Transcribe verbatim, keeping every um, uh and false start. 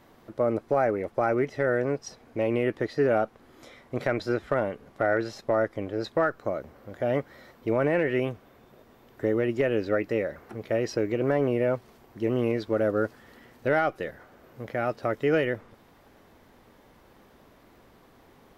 up on the flywheel. Flywheel turns, magneto picks it up, and comes to the front, fires a spark into the spark plug. Okay, you want energy, great way to get it is right there. Okay, so get a magneto, get them used, whatever, they're out there. Okay, I'll talk to you later.